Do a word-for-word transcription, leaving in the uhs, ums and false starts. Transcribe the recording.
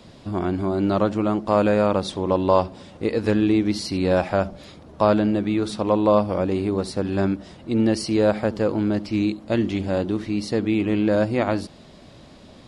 عنه أن رجلا قال يا رسول الله ائذن لي بالسياحة. قال النبي صلى الله عليه وسلم إن سياحة أمتي الجهاد في سبيل الله عز وجل.